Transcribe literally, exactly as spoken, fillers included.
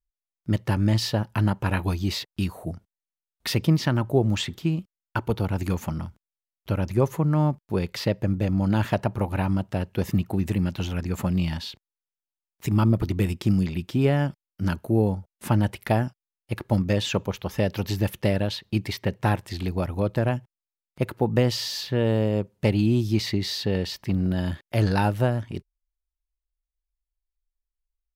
με τα μέσα αναπαραγωγής ήχου. Ξεκίνησα να ακούω μουσική από το ραδιόφωνο. Το ραδιόφωνο που εξέπεμπε μονάχα τα προγράμματα του Εθνικού Ιδρύματος Ραδιοφωνίας. Θυμάμαι από την παιδική μου ηλικία να ακούω φανατικά εκπομπές όπως το Θέατρο της Δευτέρας ή της Τετάρτης λίγο αργότερα, εκπομπές ε, περιήγησης ε, στην Ελλάδα,